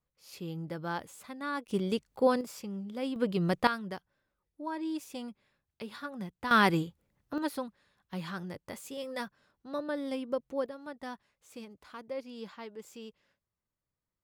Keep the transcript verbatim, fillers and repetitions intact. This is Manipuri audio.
ꯁꯦꯡꯗꯕ ꯁꯅꯥꯒꯤ ꯂꯤꯛ ꯀꯣꯟꯁꯤꯡ ꯂꯩꯕꯒꯤ ꯃꯇꯥꯡꯗ ꯋꯥꯔꯤꯁꯤꯡ ꯑꯩꯍꯥꯛꯅ ꯇꯥꯔꯦ, ꯑꯃꯁꯨꯡ ꯑꯩꯍꯥꯛꯅ ꯇꯁꯦꯡꯅ ꯃꯃꯜ ꯂꯩꯕ ꯄꯣꯠ ꯑꯃꯗ ꯁꯦꯟ ꯊꯥꯗꯔꯤ ꯍꯥꯏꯕꯁꯤ